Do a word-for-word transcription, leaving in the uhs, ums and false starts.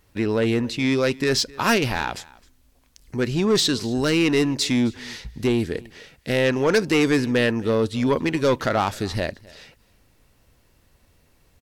they lay into you like this? I have. But he was just laying into David. And one of David's men goes, do you want me to go cut off his head?